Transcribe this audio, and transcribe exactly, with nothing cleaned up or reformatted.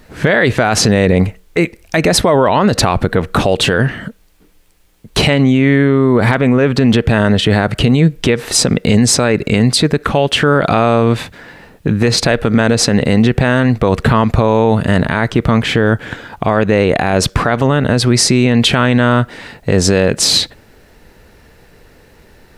Very fascinating. It, I guess while we're on the topic of culture, can you, having lived in Japan as you have, can you give some insight into the culture of this type of medicine in Japan, both Kampo and acupuncture? Are they as prevalent as we see in China? Is it...